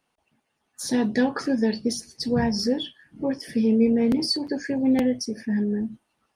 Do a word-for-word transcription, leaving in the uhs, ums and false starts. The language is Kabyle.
Tesɛedda akk tudert-is tettwaɛzel, ur tefhim iman-is, ur tufi win ara tt-ifehmen.